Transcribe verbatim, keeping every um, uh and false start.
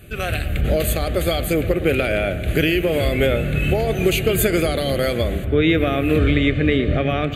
और सात हजार से ऊपर बिल आया है। गरीब आवाम है, बहुत मुश्किल से गुजारा हो रहा है आवाम। कोई आवाम को रिलीफ नहीं। आवाम